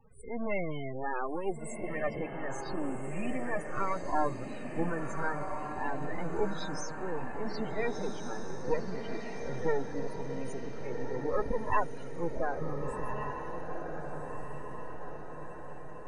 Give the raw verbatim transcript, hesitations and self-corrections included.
Amen. Uh, where is this woman taking us to? Leading us out of Women's Month um, and into spring, into Heritage Month. Definitely a very beautiful music to play. We'll open up with uh, Missus